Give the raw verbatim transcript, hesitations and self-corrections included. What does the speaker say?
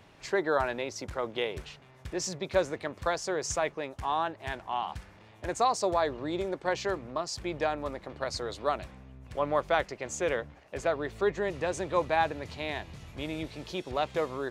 trigger on an A C Pro gauge. This is because the compressor is cycling on and off, and it's also why reading the pressure must be done when the compressor is running. One more fact to consider is that refrigerant doesn't go bad in the can, meaning you can keep leftover